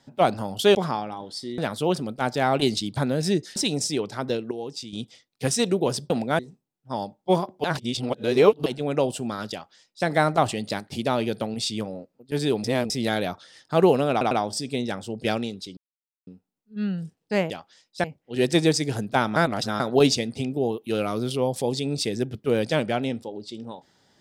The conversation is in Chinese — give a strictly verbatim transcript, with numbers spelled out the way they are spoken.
断吼，所以不好。老师讲说，为什么大家要练习判断？是事情是有它的逻辑，可是如果是我们刚刚哦不不按体行为的流，一定会露出马脚。像刚刚道玄讲提到一个东西哦，就是我们现在自己在聊，他如果那个 老, 老师跟你讲说不要念经，嗯，对，像我觉得这就是一个很大嘛。我以前听过有的老师说佛经写是不对的，叫你不要念佛经哦。